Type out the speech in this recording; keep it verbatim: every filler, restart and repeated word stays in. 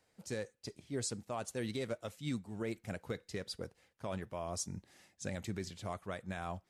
to, to hear some thoughts there. You gave a, a few great kind of quick tips with calling your boss and saying, I'm too busy to talk right now.